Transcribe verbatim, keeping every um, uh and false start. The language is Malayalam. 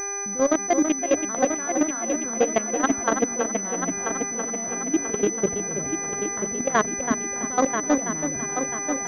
ദോസത്തിന്റെ അവസാന നാമത്തിന്റെ രണ്ടാം ഭാഗത്തിലാണ് അതിന്റെ അർത്ഥം